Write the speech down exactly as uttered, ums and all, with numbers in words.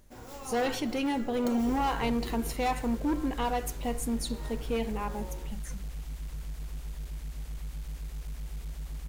Solche Dinge bringen nur einen Transfer von guten Arbeitsplätzen zu prekären Arbeitsplätzen.